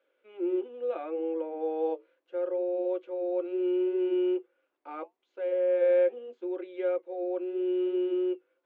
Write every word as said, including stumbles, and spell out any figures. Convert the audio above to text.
ลังโลชโรชนอับแสงสุริยพล